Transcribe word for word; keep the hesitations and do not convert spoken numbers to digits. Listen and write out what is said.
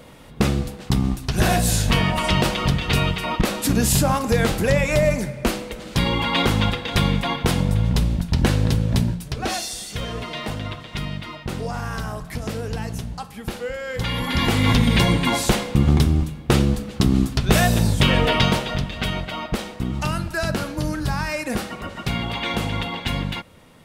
Let's to the song they're playing. Let's wild color lights up your face. Let's under the moonlight.